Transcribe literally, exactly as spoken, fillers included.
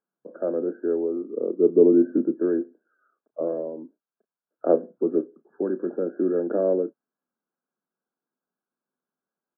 for Connor this year was uh, the ability to shoot the three. Um, I was a forty percent shooter in college.